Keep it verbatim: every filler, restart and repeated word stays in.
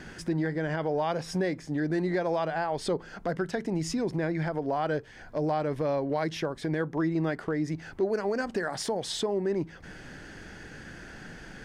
then you're going to have a lot of snakes, and you're then you got a lot of owls. So by protecting these seals, now you have a lot of a lot of uh, white sharks, and they're breeding like crazy. But when I went up there, I saw so many.